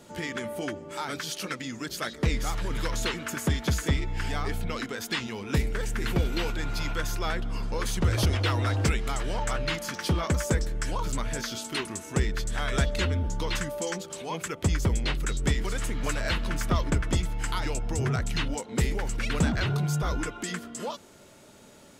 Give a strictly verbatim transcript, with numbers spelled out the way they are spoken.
Paid in full, I'm just trying to be rich like Ace. You got something to say, just say it. If not, you better stay in your lane. If you want war, then G best slide, or else you better shut it down like Drake. Like what? I need to chill out a sec, cause my head's just filled with rage. Like Kevin, got two phones, one for the P's and one for the babes. When I ever come start with a beef, yo bro, like you what, mate? When I ever come start with a beef, what?